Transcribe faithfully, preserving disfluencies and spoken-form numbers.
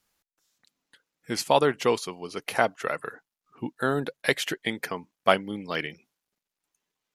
His father Joseph was a cab driver, who earned extra income by moonlighting.